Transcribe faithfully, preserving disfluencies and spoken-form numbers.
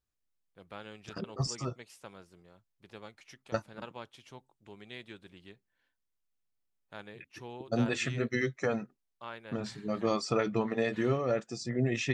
Ya ben önceden Sen okula nasıl gitmek istemezdim ya. Bir de ben küçükken ben, Fenerbahçe çok domine ediyordu ligi. Yani çoğu ben de derbiyi şimdi büyükken aynen. mesela Galatasaray domine ediyor. Ertesi günü işe